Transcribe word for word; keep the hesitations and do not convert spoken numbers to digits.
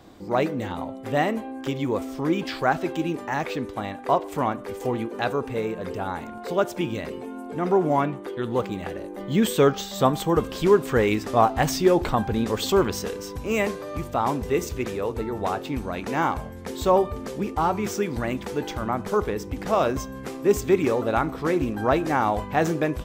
right now, then give you a free traffic gating action plan up front before you ever pay a dime. So let's begin. Number one, you're looking at it. You search some sort of keyword phrase about S E O company or services, and you found this video that you're watching right now. So we obviously ranked for the term on purpose because this video that I'm creating right now hasn't been